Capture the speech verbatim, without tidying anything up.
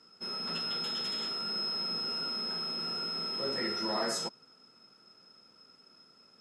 I'm going to take a dry swab.